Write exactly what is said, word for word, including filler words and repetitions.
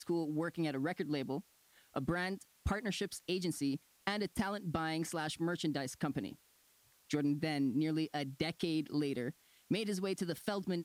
school working at a record label, a brand partnerships agency, and a talent buying slash merchandise company. Jordan then, nearly a decade later, made his way to the Feldman